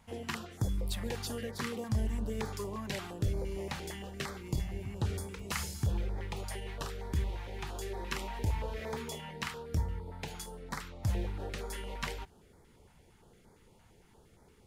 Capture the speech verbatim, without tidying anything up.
చూడ చూడ చూడ మరిందే పోనాలే